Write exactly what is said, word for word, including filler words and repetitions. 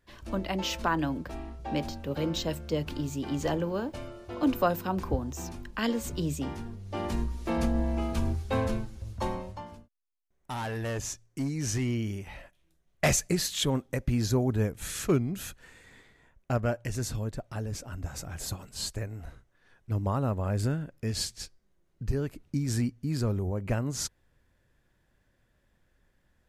und Entspannung mit Dorin-Chef Dirk Easy Iserlohe und Wolfram Kons. Alles easy. Alles easy. Es ist schon Episode fünf, aber es ist heute alles anders als sonst, denn normalerweise ist Dirk Easy Iserlohe ganz